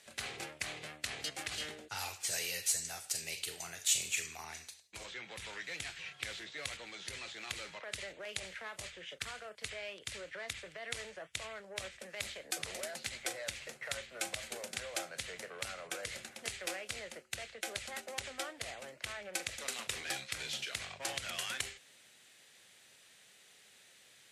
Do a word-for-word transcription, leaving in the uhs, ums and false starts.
I'll tell you, it's enough to make you want to change your mind. President Reagan traveled to Chicago today to address the Veterans of Foreign Wars Convention. In the West, you could have Kit Carson and Buffalo Bill on the ticket, Ronald Reagan. Mister Reagan is expected to attack Walter Mondale and tie him to the... I'm not the man for this job. Oh, no, I'm...